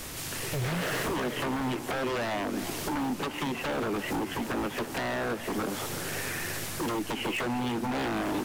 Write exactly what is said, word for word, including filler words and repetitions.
Pues es una historia muy imprecisa de lo que significan los estados y los, la Inquisición misma